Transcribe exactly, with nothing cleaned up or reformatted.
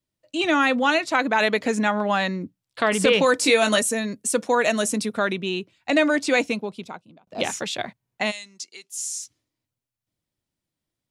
you know, I wanted to talk about it because number one, Cardi B. Support to and listen, support and listen to Cardi B. And number two, I think we'll keep talking about this. Yeah, for sure. And it's,